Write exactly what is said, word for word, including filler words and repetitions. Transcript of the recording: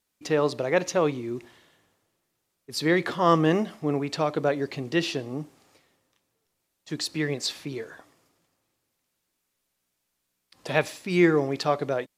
details, but I got to tell you, it's very common when we talk about your condition to experience fear. To have fear when we talk about